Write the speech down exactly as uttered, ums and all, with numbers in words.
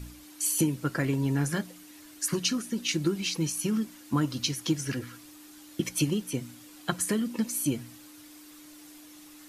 Семь поколений назад случился чудовищной силы магический взрыв. И в Тивете абсолютно все,